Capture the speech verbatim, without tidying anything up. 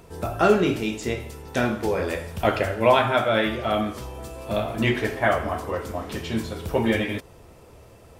but only heat it, don't boil it. Okay, well I have a, um, a nuclear powered microwave in my kitchen, so it's probably only going to